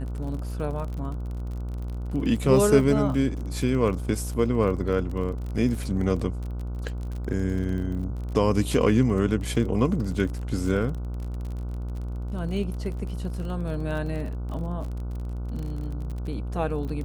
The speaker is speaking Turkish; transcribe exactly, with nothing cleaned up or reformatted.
ettim onu, kusura bakma. Bu İ K S V'nin arada... bir şeyi vardı, festivali vardı galiba. Neydi filmin adı? Ee, Dağdaki Ayı mı, öyle bir şey. Ona mı gidecektik biz ya? Ya neye gidecektik hiç hatırlamıyorum yani, ama hmm, bir iptal oldu gibi.